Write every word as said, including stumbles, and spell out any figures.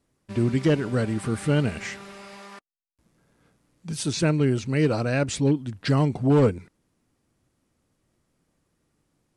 do to get it ready for finish. This assembly is made out of absolutely junk wood.